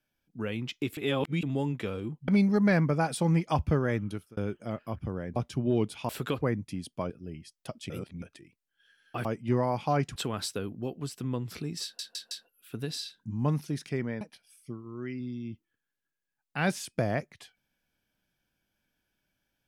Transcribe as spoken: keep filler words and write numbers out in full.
range. If it'll be in one go. I mean, remember, that's on the upper end of the uh, upper end, uh, towards high twenties by at least, touching thirty. Uh, you're our high tw- to ask though, what was the monthlies for this? Monthlies came in at three, as spec'd.